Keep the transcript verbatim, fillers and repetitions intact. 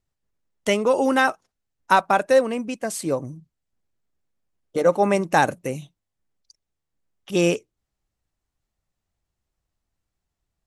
tengo una, aparte de una invitación, quiero comentarte que